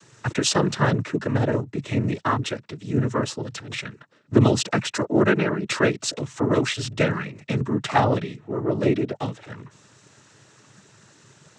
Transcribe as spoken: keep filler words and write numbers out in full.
After some time, Cucametto became the object of universal attention. The most extraordinary traits of ferocious daring and brutality were related of him.